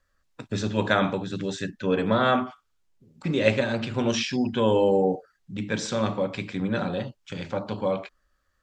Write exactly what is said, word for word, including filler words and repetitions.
questo tuo campo, questo tuo settore, ma quindi hai anche conosciuto di persona qualche criminale? Cioè hai fatto qualche...